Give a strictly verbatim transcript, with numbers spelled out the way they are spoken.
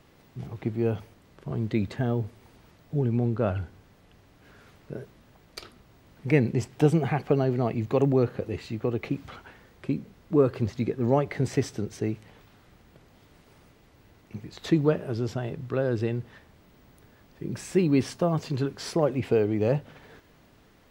I'll give you a fine detail all in one go. But again, this doesn't happen overnight. You've got to work at this. You've got to keep keep working until you get the right consistency. If it's too wet, as I say, it blurs in. So you can see we're starting to look slightly furry there.